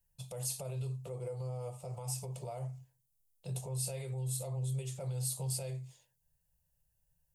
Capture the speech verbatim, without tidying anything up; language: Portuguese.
participarem do programa Farmácia Popular. Daí tu consegue alguns, alguns medicamentos, tu consegue.